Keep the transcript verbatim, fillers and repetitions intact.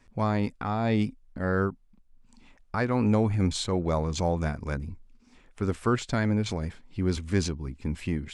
Why, I, er, I don't know him so well as all that, Letty. For the first time in his life, he was visibly confused.